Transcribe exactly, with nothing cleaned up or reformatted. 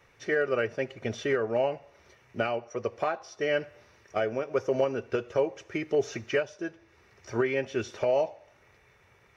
here that I think you can see are wrong. Now for the pot stand, I went with the one that the Tokes people suggested, three inches tall.